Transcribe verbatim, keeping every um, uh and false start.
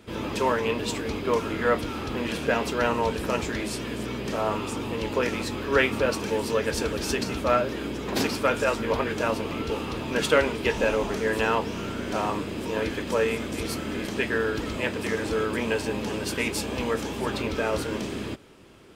touring industry. You go over to Europe and you just bounce around all the countries, um, and you play these great festivals, like I said, like sixty-five thousand to one hundred thousand people, and they're starting to get that over here now. Um, you know, you could play these, these bigger amphitheaters or arenas in, in the States anywhere from fourteen thousand